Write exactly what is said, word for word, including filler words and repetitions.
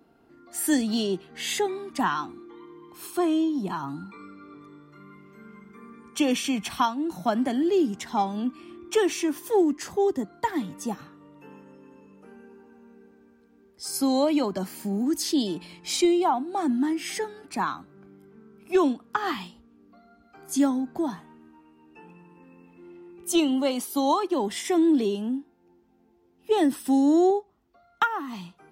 肆意生长飞扬。这是偿还的历程，这是付出的代价。所有的福气需要慢慢生长，用爱浇灌。敬畏所有生灵，愿福爱